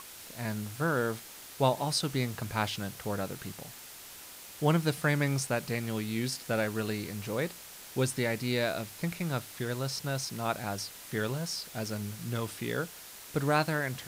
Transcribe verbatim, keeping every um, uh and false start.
and verve, while also being compassionate toward other people. One of the framings that Daniel used that I really enjoyed was the idea of thinking of fearlessness not as fearless, as in no fear, but rather in